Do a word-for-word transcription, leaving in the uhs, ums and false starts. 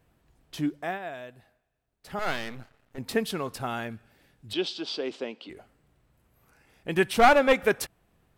to add time, intentional time, just to say thank you. And to try to make the time